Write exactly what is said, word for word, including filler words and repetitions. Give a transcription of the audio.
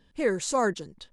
Here, Sergeant.